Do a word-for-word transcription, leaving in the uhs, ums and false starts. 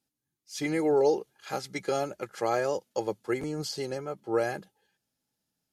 Cineworld has begun a trial of a premium cinema brand.